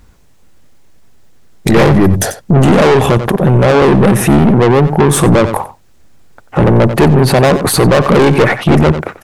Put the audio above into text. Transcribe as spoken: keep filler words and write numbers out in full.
جيد. دي أول خطوة، إن هو يبقى فيه ما بينكوا صداقة. فلما بتبني صداقة يجي يحكي لك